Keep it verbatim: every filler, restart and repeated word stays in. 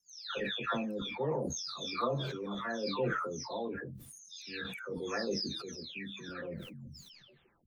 Прочитання твора абзац вимагає довшої паузи, ніж подавалися до закінчення речення.